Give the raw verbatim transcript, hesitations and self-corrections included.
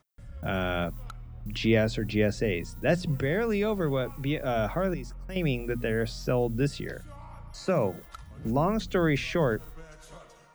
uh, G S or G S As. That's barely over what B uh, Harley's claiming that they're sold this year. So, long story short,